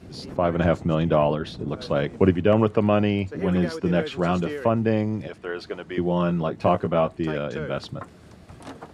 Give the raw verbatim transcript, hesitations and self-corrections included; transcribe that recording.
It's five and a half million dollars, it looks like. What have you done with the money? When is the next round of funding? If there's going to be one, like talk about the uh, investment.